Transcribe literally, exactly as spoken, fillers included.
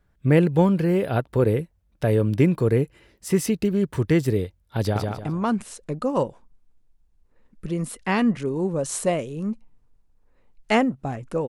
ᱢᱮᱞᱵᱳᱨᱱ ᱨᱮ ᱟᱫ ᱯᱚᱨᱮ ᱛᱟᱭᱚᱢ ᱫᱤᱱ ᱠᱚᱨᱮ ᱥᱤᱥᱤᱴᱤᱵᱷᱤ ᱯᱷᱩᱴᱮᱡᱽ ᱨᱮ ᱟᱡᱟᱜ A month ago, Prince Andrew was saying, and by the